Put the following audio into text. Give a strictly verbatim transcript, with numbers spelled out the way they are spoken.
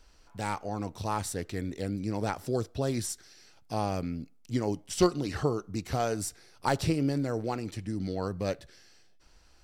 that Arnold Classic. And, and, you know, that fourth place, um, you know, certainly hurt because I came in there wanting to do more, but